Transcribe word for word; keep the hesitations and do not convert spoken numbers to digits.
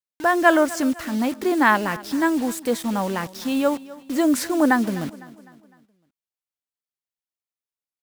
बांगालरसिम थांनाय ट्रेनआ लाखिनांगौ स्टेशनाव लाखियैयाव जों सोमोनांदोंमोन।